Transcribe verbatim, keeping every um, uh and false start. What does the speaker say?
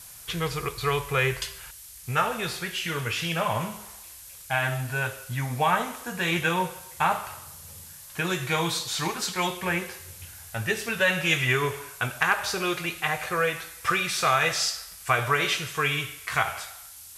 throat plate. Now you switch your machine on and uh, you wind the dado up till it goes through the throat plate, and this will then give you an absolutely accurate, precise, vibration-free cut.